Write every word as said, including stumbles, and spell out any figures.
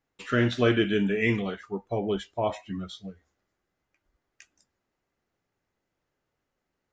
translated into English were published posthumously.